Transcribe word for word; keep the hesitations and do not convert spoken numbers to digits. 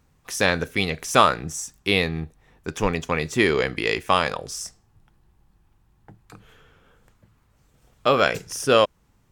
and the Phoenix Suns in the twenty twenty-two N B A Finals. Alright, so